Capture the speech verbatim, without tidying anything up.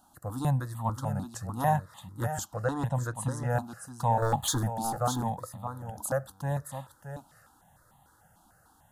powinien być włączony, czy nie. Jak już podejmie tę decyzję, to przy wypisywaniu recepty